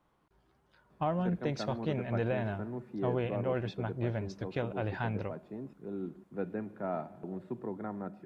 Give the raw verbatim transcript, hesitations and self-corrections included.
Armand takes Joaquin and Elena away and orders McGivens to kill Alejandro.